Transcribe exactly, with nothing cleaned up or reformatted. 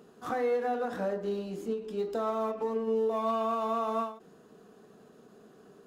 خير الحديث كتاب الله